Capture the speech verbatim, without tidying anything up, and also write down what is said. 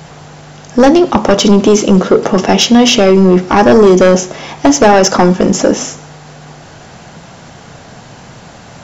Learning opportunities include professional sharing with other leaders as well as conferences.